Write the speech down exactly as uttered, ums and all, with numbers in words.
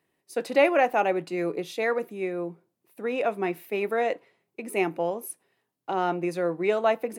So today what I thought I would do is share with you three of my favorite examples. Um, these are real life examples.